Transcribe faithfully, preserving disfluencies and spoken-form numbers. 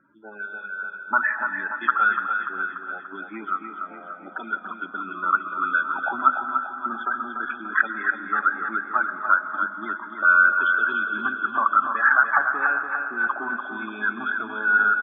منحة الثقة الوزير مكلف قبل رئيس الحكومة من شأنه باش يخلي الوزارة هذه الصالحة تشتغل بالمنطقة نتاعها حتى تكون في مستوى